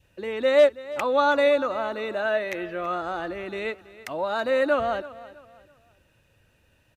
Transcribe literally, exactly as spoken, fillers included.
Lele, awalelo alelai jo alele, awalelo